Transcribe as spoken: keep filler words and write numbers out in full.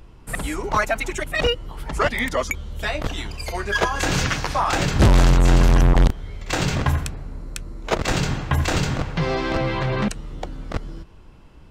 You are attempting to trick Freddy. Oh, Freddy doesn't. Thank you for depositing five dollars.